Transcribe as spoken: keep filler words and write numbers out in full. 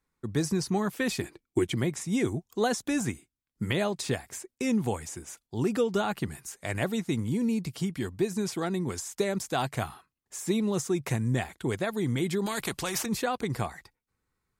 your business more efficient, which makes you less busy. Mail checks, invoices, legal documents, and everything you need to keep your business running with Stamps dot com. Seamlessly connect with every major marketplace and shopping cart.